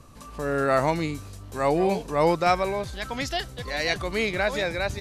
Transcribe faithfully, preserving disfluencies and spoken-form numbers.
For our homie Raúl, Raúl Dávalos. ¿Ya comiste? ¿Ya, comiste? ya, ya comí, gracias, gracias.